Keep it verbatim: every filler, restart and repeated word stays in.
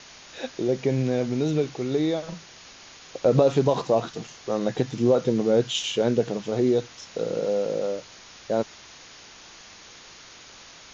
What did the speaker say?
لكن بالنسبة للكلية بقى في ضغط أكتر، لأنك أنت دلوقتي ما بقتش عندك رفاهية. آه، يعني